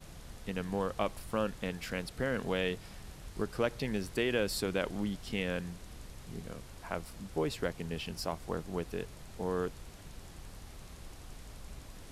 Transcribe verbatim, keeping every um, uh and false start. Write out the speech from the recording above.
in a more upfront and transparent way, we're collecting this data so that we can, you know, have voice recognition software with it, or